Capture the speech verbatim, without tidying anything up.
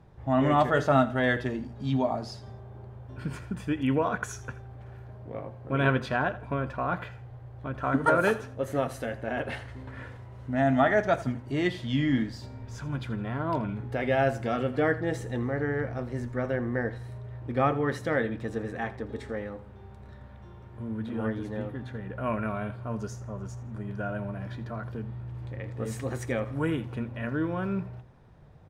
Well, I'm going to offer a silent prayer to Ewas. To the Ewoks? Well, want to have a chat? Want to talk? Want to talk about it? Let's not start that. Man, my guy's got some issues. So much renown. Dagaz, god of darkness and murderer of his brother Mirth. The God War started because of his act of betrayal. Oh, would you like to speak or trade? Oh no, I, I'll just I'll just leave that. I want to actually talk to. Okay, let's let's go. Wait, can everyone?